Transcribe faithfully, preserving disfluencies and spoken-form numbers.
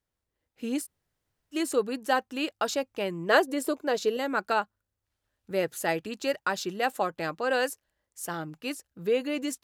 ही स इतली सोबीत जातली अशें केन्नाच दिसूंक नाशिल्लें म्हाका. वॅबसायटीचेर आशिल्ल्या फोट्यांपरस सामकीच वेगळी दिसता!